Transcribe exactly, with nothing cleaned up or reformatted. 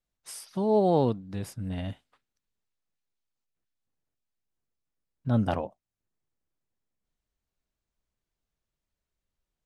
そうですね。なんだろ